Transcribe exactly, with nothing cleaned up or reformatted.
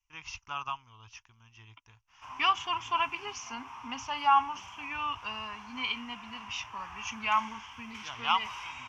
Direkt şıklardan mı yola çıkayım öncelikle? Yok, soru sorabilirsin. Mesela yağmur suyu e, yine elinebilir bir şık olabilir. Çünkü yağmur suyunu hiç ya böyle... Yağmur suyu